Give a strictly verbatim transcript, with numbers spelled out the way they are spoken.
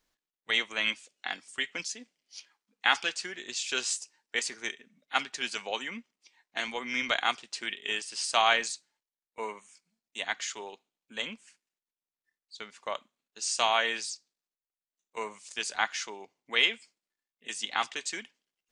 wavelength, and frequency. Amplitude is just basically, amplitude is a volume, and what we mean by amplitude is the size of the actual length. So we've got the size of this actual wave is the amplitude,